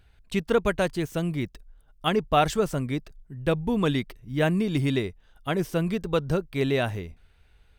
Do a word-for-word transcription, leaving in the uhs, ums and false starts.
चित्रपटाचे संगीत आणि पार्श्वसंगीत डब्बू मलिक यांनी लिहिले आणि संगीतबद्ध केले आहे.